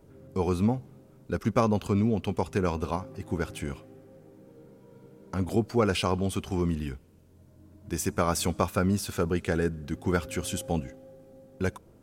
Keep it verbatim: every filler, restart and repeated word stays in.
Heureusement, la plupart d'entre nous ont emporté leurs draps et couvertures. Un gros poêle à charbon se trouve au milieu. Des séparations par famille se fabriquent à l'aide de couvertures suspendues. La